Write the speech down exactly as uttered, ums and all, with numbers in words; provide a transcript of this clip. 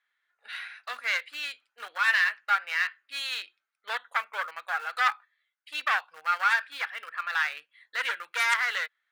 โอเคพี่หนูว่านะตอนเนี้ยพี่ลดความโกรธลงมาก่อนแล้วก็พี่บอกหนูมาว่าพี่อยากให้หนูทำอะไรแล้วเดี๋ยวหนูแก้ให้เลย